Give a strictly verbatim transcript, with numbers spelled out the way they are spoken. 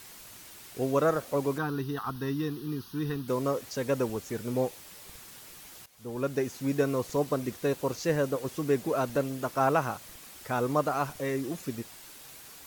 oo warar xogogaan leh cadeeyeen in soo heen doono shaqada wasiirnimo dawladda Sweden oo soo bandhigtay qorshaheeda cusub ee ku aadan dhaqaalaha kaalmada ah ee u fidid